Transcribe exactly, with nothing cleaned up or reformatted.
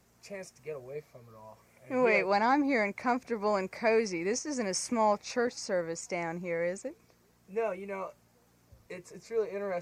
chance to get away from it all. And Wait, when I'm hearing comfortable and cozy, this isn't a small church service down here, is it? No, you know, it's it's really interesting.